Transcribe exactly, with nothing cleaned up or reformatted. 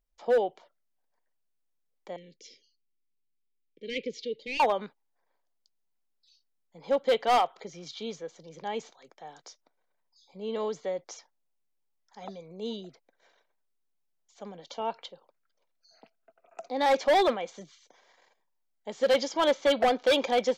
hope that, that I could still call him. And he'll pick up, because he's Jesus, and he's nice like that. And he knows that I'm in need of someone to talk to. And I told him, I said, I said, I just want to say one thing. Can I just